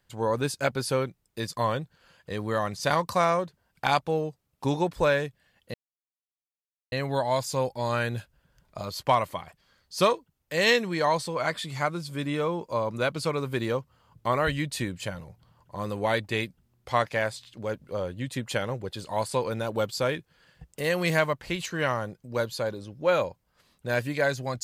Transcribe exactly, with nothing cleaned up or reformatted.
where this episode is on. And we're on SoundCloud, Apple, Google Play, and, and we're also on uh, Spotify. So, and we also actually have this video, um, the episode of the video, on our YouTube channel, on the Wide Date Podcast web, uh, YouTube channel, which is also in that website. And we have a Patreon website as well. Now, if you guys want